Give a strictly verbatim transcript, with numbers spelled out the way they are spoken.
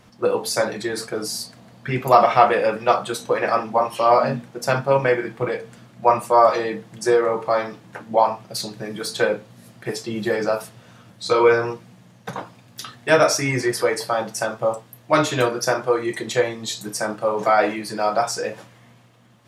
little percentages, because people have a habit of not just putting it on one forty, the tempo. Maybe they put it one forty, zero point one or something just to piss D Js off. So um, yeah, that's the easiest way to find a tempo. Once you know the tempo, you can change the tempo by using Audacity.